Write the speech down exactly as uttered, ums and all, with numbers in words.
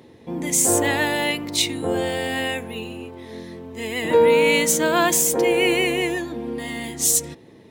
the sanctuary, there is a stillness